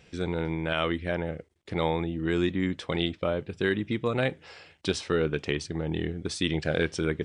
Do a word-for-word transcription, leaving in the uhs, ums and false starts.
And then now we kind of can only really do twenty-five to thirty people a night just for the tasting menu, the seating time. It's like a